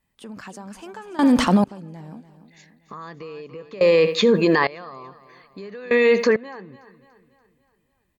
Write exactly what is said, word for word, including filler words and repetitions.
좀 가장 생각나는 단어가 있나요? 아 네. 몇 개 기억이 나요. 예를 들면